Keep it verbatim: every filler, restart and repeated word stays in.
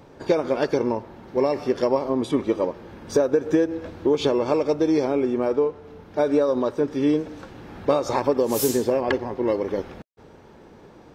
kana qanci karno walaalkii qaba ama mas'uulkii qaba saadarteed washa la hal qadari hal la yimaado aad iyo aad ma tantihiin baa saxaafadda ma tantihiin salaamu alaykum wa rahmatullahi wa barakatuh